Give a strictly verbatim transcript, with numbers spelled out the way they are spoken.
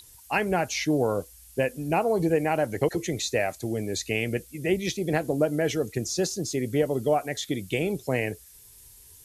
I'm not sure that not only do they not have the coaching staff to win this game, but they just even have the measure of consistency to be able to go out and execute a game plan